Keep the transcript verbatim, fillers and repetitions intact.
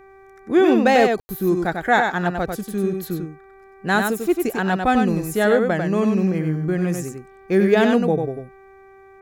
Wim bɛyɛ kutuu kakra anapa tutuutu. Nanso fiti anapa nonsia reba no num ewimbe no ze. Ewia no bɔbɔ.